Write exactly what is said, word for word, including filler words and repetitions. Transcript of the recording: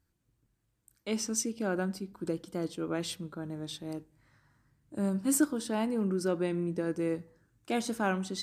احساسی که آدم توی کودکی تجربهش میکنه و شاید حس خوشایندی اون روزا بهم میداده، گرچه فراموشش